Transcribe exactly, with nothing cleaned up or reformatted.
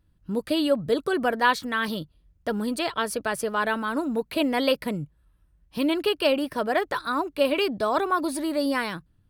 मूंखे इहो बिल्कुलु बर्दाश्त नाहे त मुंहिंजे आसे-पासे वारा माण्हू मूंखे न लेखीनि। हिननि खे कहिड़ी ख़बर त आउं कहिड़े दौर मां गुज़री रही आहियां।